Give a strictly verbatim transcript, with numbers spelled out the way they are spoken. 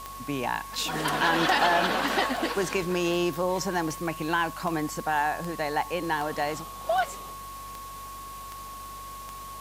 biatch and um, was giving me evils and then was making loud comments about who they let in nowadays. What?